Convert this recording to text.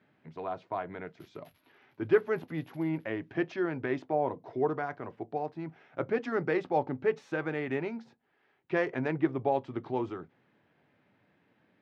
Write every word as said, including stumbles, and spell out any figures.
It was the last five minutes or so. The difference between a pitcher in baseball and a quarterback on a football team, a pitcher in baseball can pitch seven, eight innings, okay, and then give the ball to the closer